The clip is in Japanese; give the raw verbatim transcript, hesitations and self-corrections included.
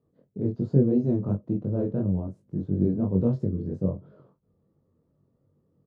えっと、そういえば以前買っていただいたのはつって、それでなんか出してくれてさ、